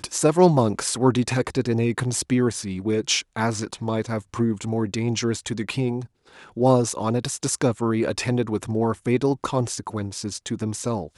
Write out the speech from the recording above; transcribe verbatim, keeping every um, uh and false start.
Several monks were detected in a conspiracy which, as it might have proved more dangerous to the king, was on its discovery attended with more fatal consequences to themselves.